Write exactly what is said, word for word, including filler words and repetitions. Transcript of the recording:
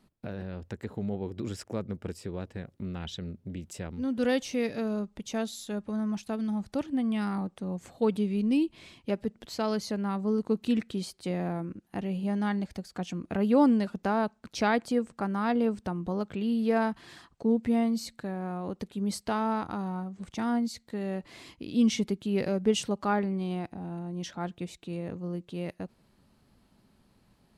в таких умовах дуже складно працювати нашим бійцям. Ну, до речі, під час повномасштабного вторгнення, от в ході війни, я підписалася на велику кількість регіональних, так скажемо, районних, да, чатів, каналів, там Балаклія, Куп'янськ, отакі міста, Вовчанськ, інші такі більш локальні, ніж харківські великі